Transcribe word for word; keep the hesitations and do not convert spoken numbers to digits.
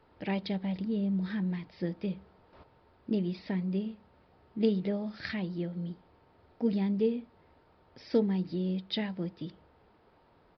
رجبعلی محمدزاده. نویسنده لیلا خیامی. گوینده سمیه جوادی.